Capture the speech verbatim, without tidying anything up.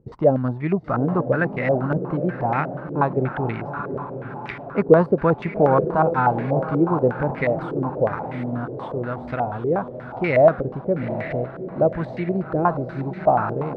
stiamo sviluppando quella che è un'attività agrituristica, e questo poi ci porta al motivo del perché sono qua in Sud Australia, che è praticamente la possibilità di sviluppare